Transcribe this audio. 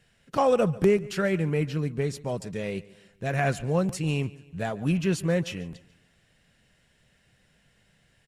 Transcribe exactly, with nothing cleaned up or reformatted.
Call it a big trade in Major League Baseball today that has one team that we just mentioned